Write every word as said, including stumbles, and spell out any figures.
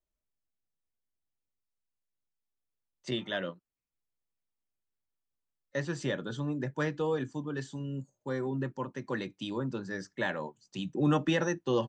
Sí, claro. Eso es cierto, es un, después de todo el fútbol es un juego, un deporte colectivo, entonces, claro, si uno pierde, todos